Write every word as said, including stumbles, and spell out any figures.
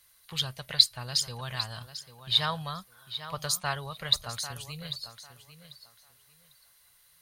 posat a prestar la seua arada, i Jaume pot estar-ho a prestar els seus diners.